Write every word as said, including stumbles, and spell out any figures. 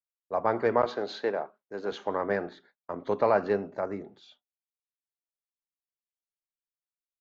La van cremar sencera, des dels fonaments, amb tota la gent a dins.